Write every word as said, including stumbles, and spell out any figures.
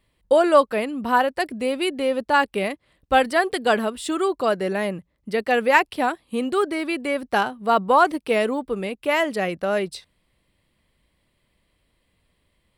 ओ लोकनि भारतक देवी देवताकेँ प्रजन्त गढ़ब शुरू कऽ देलनि जकर व्याख्या हिन्दू देवी देवता वा बोद्ध केँ रूपमे कयल जाइत अछि।